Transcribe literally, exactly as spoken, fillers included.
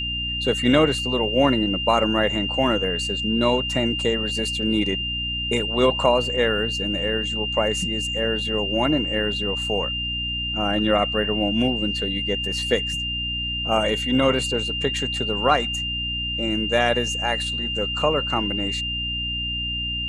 So if you notice the little warning in the bottom right-hand corner there, it says no ten K resistor needed. It will cause errors, and the errors you will probably see is error zero one and error zero four. Uh, and your operator won't move until you get this fixed. Uh, if you notice, there's a picture to the right, and that is actually the color combination